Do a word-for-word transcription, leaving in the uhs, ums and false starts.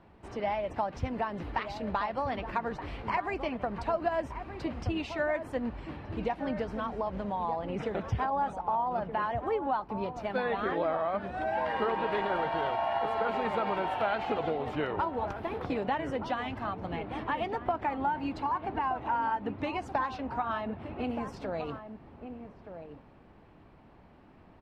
Today, it's called Tim Gunn's Fashion Bible, and it covers everything from togas to t-shirts, and he definitely does not love them all, and he's here to tell us all about it. We welcome you, Tim Gunn. Thank you, Lara. Thrilled to be here with you, especially someone as fashionable as you. Oh, well, thank you. That is a giant compliment. Uh, in the book, I love, you talk about uh, the biggest fashion crime in history. In history.